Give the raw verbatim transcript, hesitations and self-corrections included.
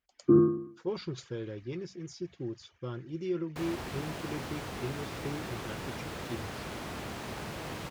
Forschungsfelder jenes Instituts waren Ideologie, Innenpolitik, Industrie und Landwirtschaft-Chemisch.